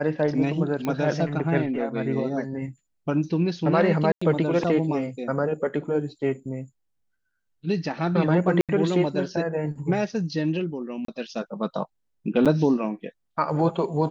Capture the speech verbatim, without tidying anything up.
हमारे साइड में तो नहीं, मदरसा का मदरसा एंड कहाँ कर एंड दिया हो गई हमारी है यार? गवर्नमेंट ने। पर तुमने सुना हमारे है कि हमारे पर्टिकुलर मदरसा वो स्टेट में, मांगते हैं? हमारे पर्टिकुलर स्टेट में। नहीं, जहां हाँ, भी हो, हमारे पर मैं पर्टिकुलर बोल रहा हूँ स्टेट में मदरसे। शायद एंड मैं हुआ। ऐसा जनरल बोल रहा हूँ मदरसा का, बताओ गलत बोल रहा हूँ क्या? हाँ वो तो वो